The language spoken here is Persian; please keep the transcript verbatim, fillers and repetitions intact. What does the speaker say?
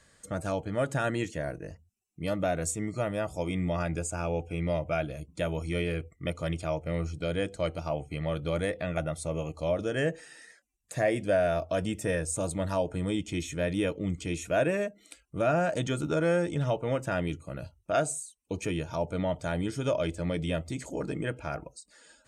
قسمت هواپیما رو تعمیر کرده. میان بررسی میکنن، میگن خب این مهندس هواپیما بله گواهیای مکانیک هواپیماش داره، تایپ هواپیما رو داره، انقدرم سابقه کار داره، تایید و آدیت سازمان هواپیمایی کشوری اون کشوره و اجازه داره این هواپیما رو تعمیر کنه. پس اوکی، هواپیما هم تعمیر شده، آیتمای دیگه هم تیک خورده، میره پرواز.